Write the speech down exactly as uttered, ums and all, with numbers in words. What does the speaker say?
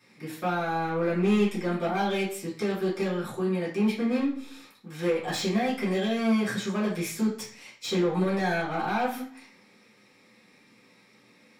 מגפה עולמית, גם בארץ, יותר ויותר רואים ילדים שמנים, והשינה היא כנראה חשובה לוויסות של הורמון הרעב.